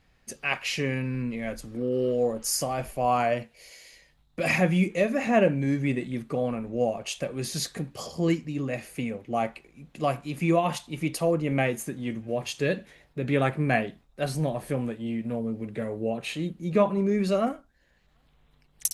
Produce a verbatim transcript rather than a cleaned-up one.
it's action, you know, it's war, it's sci-fi. But have you ever had a movie that you've gone and watched that was just completely left field? Like, like if you asked, if you told your mates that you'd watched it, they'd be like, "Mate, that's not a film that you normally would go watch." You, you got any movies like that?